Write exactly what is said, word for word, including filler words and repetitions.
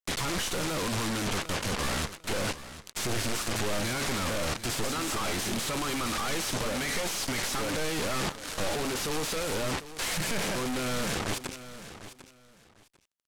die Tankstelle und hol mir einen Doktor Pepper. Ja. Ja, genau. Ja, das oder ein Eis. Im Sommer immer ein Eis bei Mc's, McSunday, ja. Ja. Ohne Soße, ja. Und äh,